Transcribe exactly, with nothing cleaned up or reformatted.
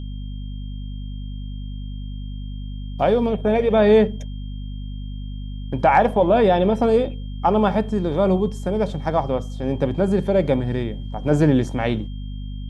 ايوه، من السنه دي بقى ايه. انت عارف والله، يعني مثلا ايه، انا مع حته الغاء الهبوط السنه دي عشان حاجه واحده بس، عشان انت بتنزل الفرق الجماهيريه، هتنزل الاسماعيلي.